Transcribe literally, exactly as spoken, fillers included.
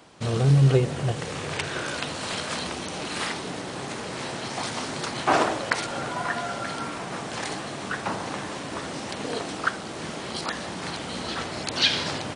non ride.